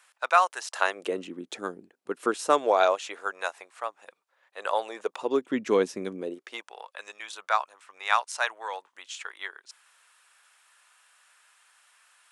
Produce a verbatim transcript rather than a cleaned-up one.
About this time Genji returned, but for some while she heard nothing from him, and only the public rejoicing of many people, and the news about him from the outside world reached her ears.